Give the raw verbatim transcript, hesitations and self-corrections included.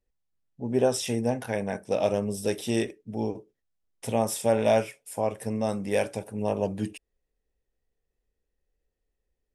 Bu biraz şeyden kaynaklı. Aramızdaki bu transferler farkından diğer takımlarla bütçe